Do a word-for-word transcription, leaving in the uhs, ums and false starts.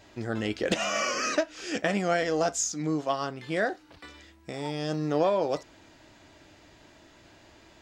her naked. Anyway, let's move on here. And whoa, what's